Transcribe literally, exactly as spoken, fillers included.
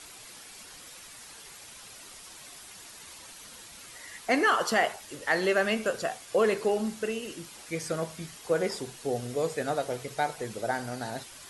Eh no, cioè, allevamento, cioè, o le compri che sono piccole, suppongo, se no da qualche parte dovranno nascere.